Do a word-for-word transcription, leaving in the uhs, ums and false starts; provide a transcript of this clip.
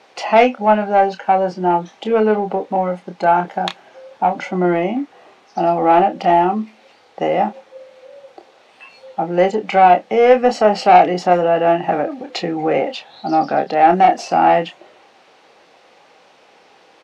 take one of those colours and I'll do a little bit more of the darker ultramarine, and I'll run it down there. I've let it dry ever so slightly so that I don't have it too wet, and I'll go down that side